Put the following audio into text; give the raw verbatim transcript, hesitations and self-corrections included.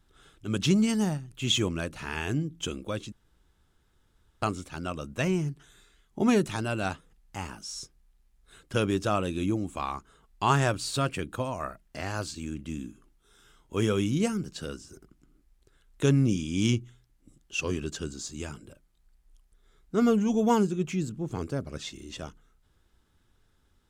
那么今天呢，继续我们来谈准关系。上次谈到了 then， 我们也谈到了 as， 特别造了一个用法 I have such a car as you do， 我有一样的车子，跟你所有的车子是一样的。那么如果忘了这个句子，不妨再把它写一下。